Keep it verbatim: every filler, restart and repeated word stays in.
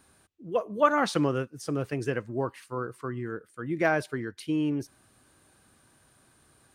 what what are some of the some of the things that have worked for for your for you guys, for your teams?